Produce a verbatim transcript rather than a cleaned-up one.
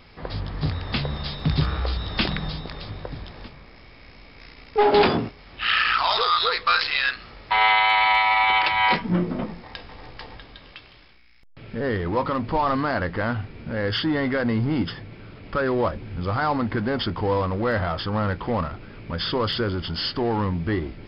Hold on, let me buzz you in. Hey, welcome to Pawnomatic, huh? Hey, I see you ain't got any heat. Tell you what, there's a Heilman condenser coil in the warehouse around the corner. My source says it's in storeroom B.